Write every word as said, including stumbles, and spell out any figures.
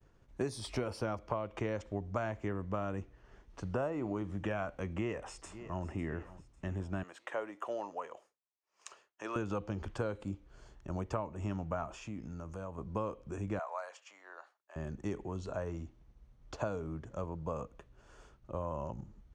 This is Strut South Podcast. We're back, everybody. Today we've got a guest yes. on here, and his name is Cody Cornwell. He lives up in Kentucky, and we talked to him about shooting a velvet buck that he got last year, and it was a toad of a buck. Um,